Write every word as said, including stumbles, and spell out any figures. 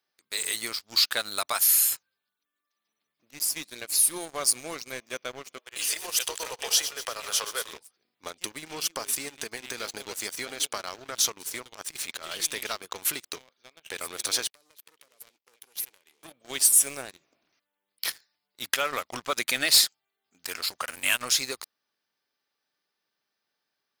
ellos buscan la paz. Действительно, все возможное для того, чтобы... Hicimos todo lo posible para resolverlo. Mantuvimos pacientemente las negociaciones para una solución pacífica a este grave conflicto, pero a nuestras espaldas preparaban otro escenario. Y claro, ¿la culpa de quién es? De los ucranianos y de